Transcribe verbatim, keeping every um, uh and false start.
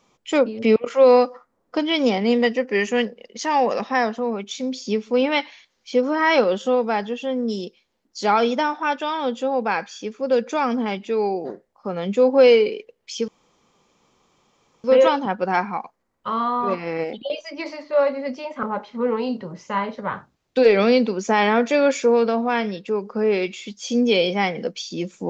就比如说根据年龄吧，就比如说像我的话，有时候我会清皮肤，因为皮肤它有的时候吧，就是你只要一旦化妆了之后吧，皮肤的状态就可能就会皮肤的没有状态不太好。哦，你对的意思就是说，就是经常把皮肤容易堵塞是吧？对，容易堵塞，然后这个时候的话，你就可以去清洁一下你的皮肤。